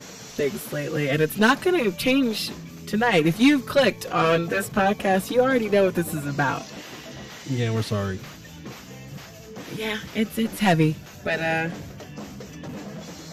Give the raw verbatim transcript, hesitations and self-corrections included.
things lately, and it's not going to change tonight. If you've clicked on this podcast, you already know what this is about. Yeah, we're sorry. Yeah, it's it's heavy, but uh